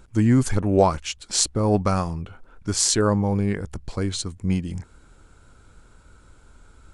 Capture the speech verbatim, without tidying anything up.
The youth had watched, spellbound, this ceremony at the place of meeting.